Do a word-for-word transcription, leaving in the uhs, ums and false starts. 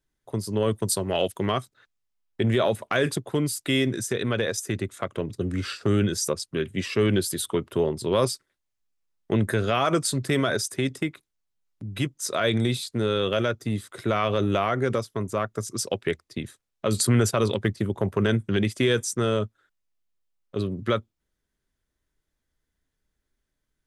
Kunst und Neue Kunst nochmal aufgemacht. Wenn wir auf alte Kunst gehen, ist ja immer der Ästhetikfaktor mit drin. Wie schön ist das Bild? Wie schön ist die Skulptur und sowas? Und gerade zum Thema Ästhetik gibt es eigentlich eine relativ klare Lage, dass man sagt, das ist objektiv. Also zumindest hat es objektive Komponenten. Wenn ich dir jetzt eine, also ein Blatt